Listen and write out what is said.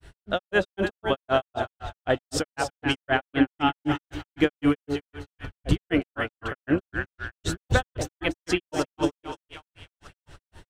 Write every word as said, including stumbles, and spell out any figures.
of this mentor. Uh, I just so happened to be wrapping time to go do it during break turn. Just get to see